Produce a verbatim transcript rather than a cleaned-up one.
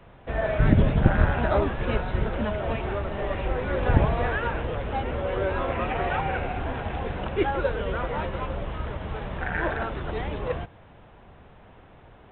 The old kids are looking after it.